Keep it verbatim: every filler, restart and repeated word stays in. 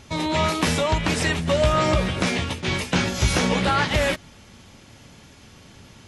So beautiful.